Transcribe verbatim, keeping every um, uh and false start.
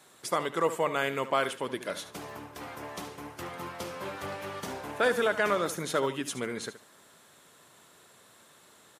Στα μικρόφωνα είναι ο Πάρης Ποντίκας. Θα ήθελα, κάνοντας την εισαγωγή της σημερινής εκπομπής,